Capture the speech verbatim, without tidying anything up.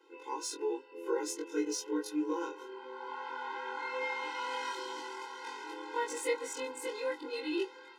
impossible for us to play the sports we love. Want to save the students in your community?